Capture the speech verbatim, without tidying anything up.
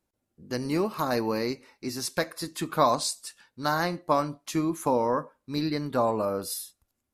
The new highway is expected to cost nine point two four million dollars.